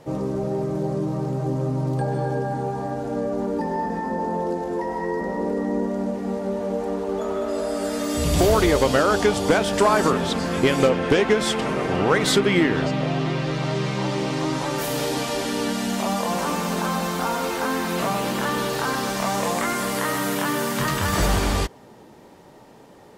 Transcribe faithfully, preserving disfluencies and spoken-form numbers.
forty of America's best drivers in the biggest race of the year.